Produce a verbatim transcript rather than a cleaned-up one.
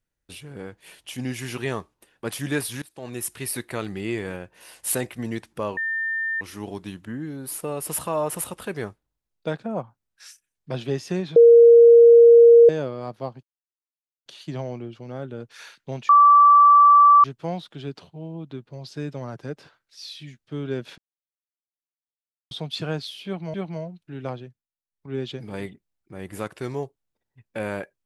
Je- Tu ne juges rien. Bah, tu laisses juste ton esprit se calmer. Euh, cinq minutes par jour au début, ça, ça sera, ça sera très bien. D'accord. Bah, je vais essayer. Je vais euh, avoir écrit dans le journal euh, dont tu- Je pense que j'ai trop de pensées dans la tête. Si je peux les faire, je me sentirais sûrement, sûrement plus léger, plus léger. Bah, e- bah, exactement. Euh,